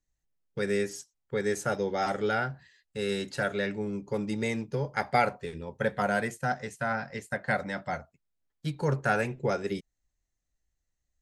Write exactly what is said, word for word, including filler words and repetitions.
Puedes, puedes adobarla, eh, echarle algún condimento aparte, ¿no? Preparar esta, esta, esta carne aparte y cortada en cuadritos.